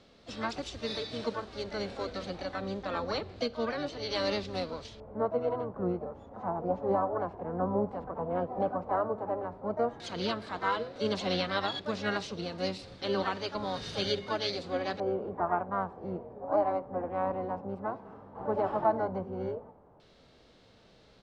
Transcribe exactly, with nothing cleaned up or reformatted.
Más del setenta y cinco por ciento de fotos del tratamiento a la web te cobran los alineadores nuevos. No te vienen incluidos. O sea, había subido algunas, pero no muchas, porque al final me costaba mucho hacer las fotos, salían fatal y no se veía nada, pues no las subía. Entonces, en lugar de como seguir con ellos, volver a pedir y pagar más y otra vez volver a ver en las mismas, pues ya fue cuando decidí